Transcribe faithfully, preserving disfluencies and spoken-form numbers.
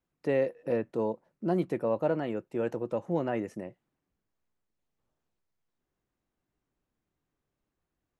で、えっと、何言ってるかわからないよって言われたことはほぼないですね。